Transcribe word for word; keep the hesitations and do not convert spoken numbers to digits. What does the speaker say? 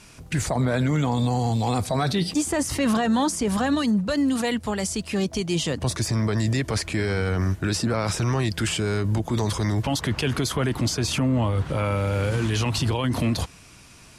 plus formés à nous dans, dans, dans l'informatique. Si ça se fait vraiment, c'est vraiment une bonne nouvelle pour la sécurité des jeunes. Je pense que c'est une bonne idée parce que euh, le cyberharcèlement, il touche euh, beaucoup d'entre nous. Je pense que quelles que soient les concessions, euh, euh, les gens qui grognent contre